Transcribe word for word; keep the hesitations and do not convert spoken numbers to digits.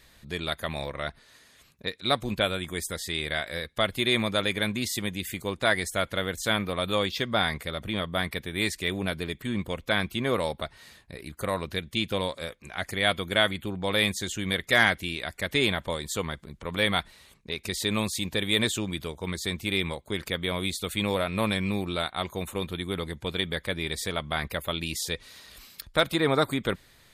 della Camorra. Eh, la puntata di questa sera. Eh, partiremo dalle grandissime difficoltà che sta attraversando la Deutsche Bank, la prima banca tedesca e una delle più importanti in Europa. Eh, il crollo del titolo eh, ha creato gravi turbolenze sui mercati, a catena poi, insomma, il problema è che se non si interviene subito, come sentiremo, quel che abbiamo visto finora non è nulla al confronto di quello che potrebbe accadere se la banca fallisse. Partiremo da qui per